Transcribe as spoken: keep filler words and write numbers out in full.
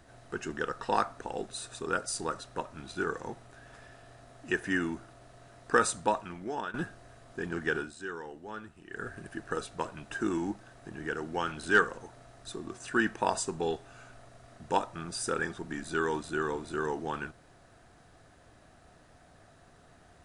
but you'll get a clock pulse, so that selects button zero. If you press button one, then you'll get a zero one here, and if you press button two, then you get a one zero. So the three possible button settings will be zero, zero, zero, one, and